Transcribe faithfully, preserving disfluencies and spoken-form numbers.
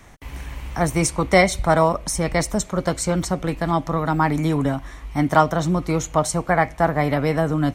Es discuteix, però, si aquestes proteccions s'apliquen al programari lliure, entre altres motius pel seu caràcter gairebé de donatiu.